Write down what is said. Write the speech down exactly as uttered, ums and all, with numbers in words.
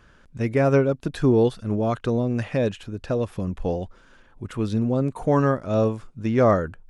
They gathered up the tools and walked along the hedge to the telephone pole, which was in one corner of the yard,